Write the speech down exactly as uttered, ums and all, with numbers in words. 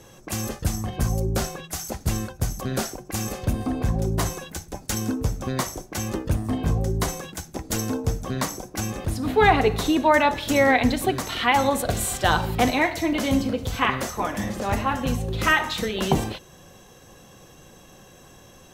Before I had a keyboard up here and just like piles of stuff. And Eric turned it into the cat corner. So I have these cat trees.